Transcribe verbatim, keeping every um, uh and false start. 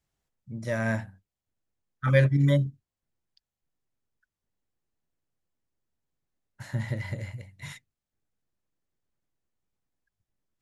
Ya. A ver, dime.